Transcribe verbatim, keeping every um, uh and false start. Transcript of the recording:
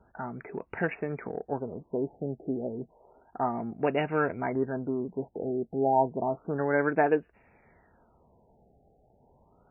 um, to a person, to an organization, to a um, whatever. It might even be just a blog that I've seen or whatever. That is